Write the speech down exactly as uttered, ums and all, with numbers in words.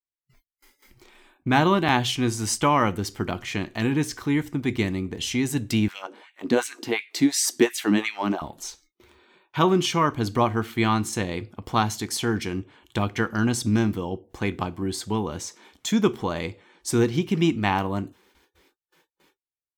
Madeline Ashton is the star of this production, and it is clear from the beginning that she is a diva and doesn't take two spits from anyone else. Helen Sharp has brought her fiancé, a plastic surgeon, Doctor Ernest Menville, played by Bruce Willis, to the play so that he can meet Madeline